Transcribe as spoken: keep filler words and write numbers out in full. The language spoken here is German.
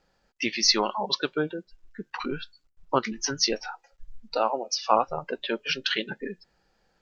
Division ausgebildet, geprüft und lizenziert hat und darum als Vater der türkischen Trainer gilt.